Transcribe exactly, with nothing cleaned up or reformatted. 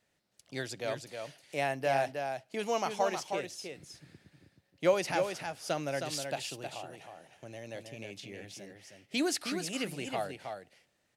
years ago. Years ago. And, uh, and uh, he was one of my, hardest, one of my hardest kids. kids. You always have, you always have some that are, some just, that are especially just especially hard, hard when they're in their, teenage, their teenage years. years. And, and he was creatively, he was creatively hard. hard.